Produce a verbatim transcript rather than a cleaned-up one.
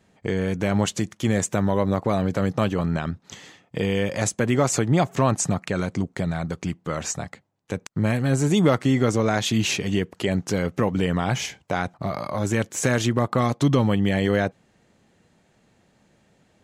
de most itt kinéztem magamnak valamit, amit nagyon nem. Ez pedig az, hogy mi a francnak kellett Luke Kennard a Clippersnek. Tehát, mert ez az Ibaka igazolás is egyébként problémás, tehát azért Serge Ibaka, tudom, hogy milyen jó ját,